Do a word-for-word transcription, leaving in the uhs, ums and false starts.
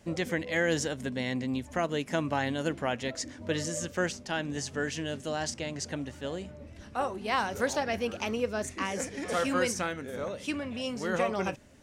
in different eras of the band, and you've probably come by in other projects, but is this the first time this version of The Last Gang has come to Philly? Oh, yeah. First time I think any of us as human, first time in Philly. human beings We're in general have